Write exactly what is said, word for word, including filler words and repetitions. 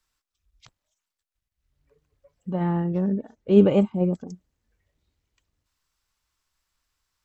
ده جامد. ايه بقى ايه الحاجة طيب؟